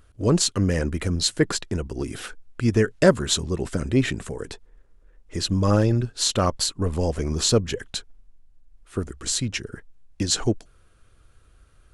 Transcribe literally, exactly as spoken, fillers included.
Once a man becomes fixed in a belief, be there ever so little foundation for it, his mind stops revolving the subject. Further procedure is hopeless.